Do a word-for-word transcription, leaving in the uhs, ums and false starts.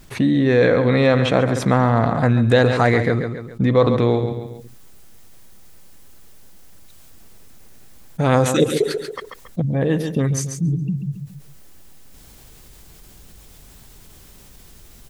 في أغنية مش عارف اسمها أندال حاجة كده، دي برضو. آه، صفر. ماشي.